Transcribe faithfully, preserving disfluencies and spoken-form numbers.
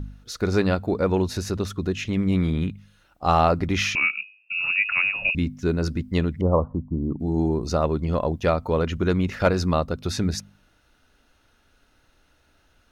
skrze nějakou evoluci se to skutečně mění a když být nezbytně nutně hlasitý u závodního autáku, ale když bude mít charisma, tak to si myslím,